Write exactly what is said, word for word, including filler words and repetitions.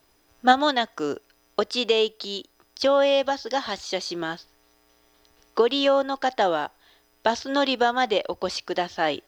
まもなく落出行き町営バスが発車します。ご利用の方はバス乗り場までお越しください。